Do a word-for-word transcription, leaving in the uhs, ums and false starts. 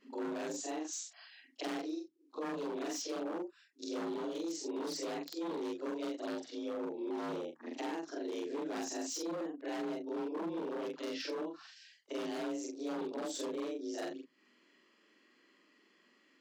conversas cari corrélation guionaris museakin les goguettes trio mais à quatre les vulves assassines Planète Boum Noé Péchaud Thérèse Guillaume Bonsolet Isabelle